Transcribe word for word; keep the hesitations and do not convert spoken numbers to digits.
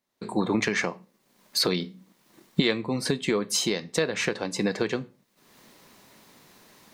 股东之手，所以艺人公司具有潜在的社团性的特征。